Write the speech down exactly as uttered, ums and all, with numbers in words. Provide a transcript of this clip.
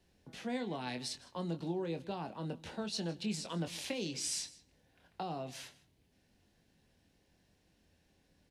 prayer lives on the glory of God, on the person of Jesus, on the face of